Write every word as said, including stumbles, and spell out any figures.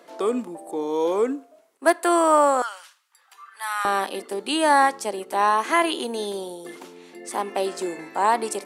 Tan bukan? Betul. Nah, itu dia cerita hari ini. Sampai jumpa di cerita